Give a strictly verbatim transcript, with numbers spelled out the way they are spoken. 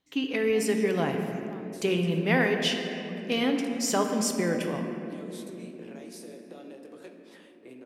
Key areas of your life: dating and marriage, and self and spiritual.